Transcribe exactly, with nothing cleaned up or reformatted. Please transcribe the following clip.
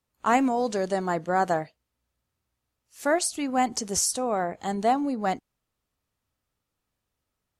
I'm older than my brother. First we went to the store, and then we went